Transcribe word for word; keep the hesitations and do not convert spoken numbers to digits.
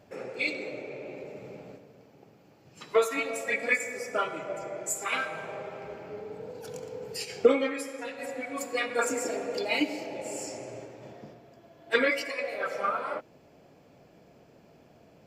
Was uns der Christus damit sagt? Nun, wir müssen uns eines bewusst werden, das ist ein Gleichnis. Er möchte eine Erfahrung